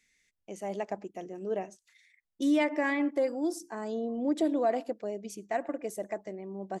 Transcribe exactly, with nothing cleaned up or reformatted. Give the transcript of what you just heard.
Esa es la capital de Honduras. Y acá en Tegus hay muchos lugares que puedes visitar porque cerca tenemos